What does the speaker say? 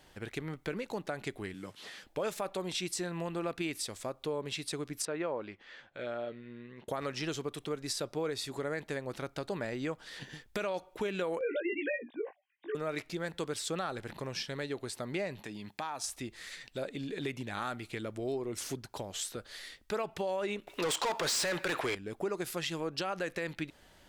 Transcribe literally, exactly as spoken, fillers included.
perché per me conta anche quello. Poi ho fatto amicizie nel mondo della pizza, ho fatto amicizie con i pizzaioli, ehm, quando giro soprattutto per dissapore sicuramente vengo trattato meglio, però quello un arricchimento personale per conoscere meglio questo ambiente, gli impasti, la, il, le dinamiche, il lavoro, il food cost. Però poi lo scopo è sempre quello, è quello che facevo già dai tempi di